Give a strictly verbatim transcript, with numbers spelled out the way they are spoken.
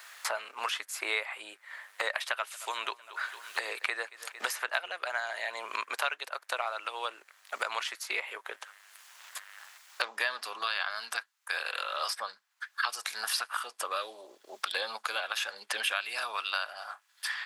مثلا مرشد سياحي، اشتغل في فندق كده. بس في الاغلب انا يعني متارجت اكتر على اللي هو ابقى مرشد سياحي وكده. طب جامد والله. يعني عندك اصلا حاطط لنفسك خطة بقى وبلان وكده علشان تمشي عليها، ولا